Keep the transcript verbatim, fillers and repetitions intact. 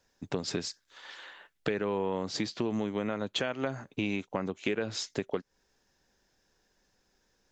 Entonces, pero sí estuvo muy buena la charla y cuando quieras, de cualquier